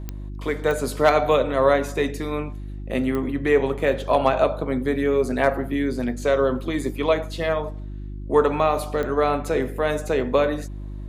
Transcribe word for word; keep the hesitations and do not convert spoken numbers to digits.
click that subscribe button. All right, stay tuned, and you you'll be able to catch all my upcoming videos and app reviews and et cetera. And please, if you like the channel, word of mouth, spread it around, tell your friends, tell your buddies.